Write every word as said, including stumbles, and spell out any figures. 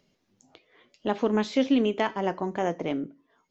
La formació es limita a la conca de Tremp.